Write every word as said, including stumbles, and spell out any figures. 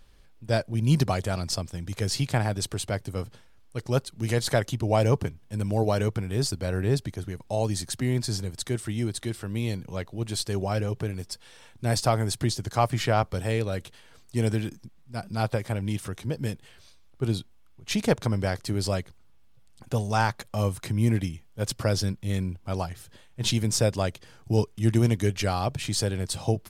that we need to bite down on something, because he kind of had this perspective of, like, let's we just got to keep it wide open, and the more wide open it is, the better it is, because we have all these experiences, and if it's good for you, it's good for me, and like we'll just stay wide open. And it's nice talking to this priest at the coffee shop, but hey, like, you know, there's not not that kind of need for commitment. But as what she kept coming back to is like the lack of community that's present in my life. And she even said, like, well, you're doing a good job, she said, and it's hope